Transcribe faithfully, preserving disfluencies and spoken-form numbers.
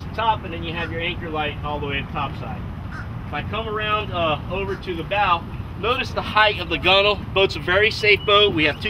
top, and then you have your anchor light all the way at the top side. If I come around uh, over to the bow, notice the height of the gunnel. Boat's a very safe boat. We have two